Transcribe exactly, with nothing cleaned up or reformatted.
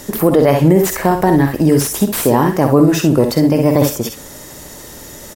wurde der Himmelskörper nach Iustitia, der römischen Göttin der Gerechtigkeit.